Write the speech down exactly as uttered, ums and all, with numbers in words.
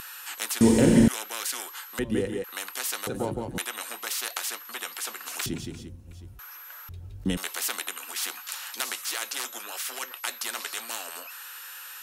And to every about so, maybe, men person, made them who best as made them person with me, person with them with him. Now, me, dear, go forward at the end of the mom.